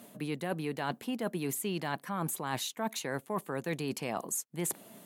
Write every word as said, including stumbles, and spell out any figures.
w w w dot p w c dot com slash structure for further details. This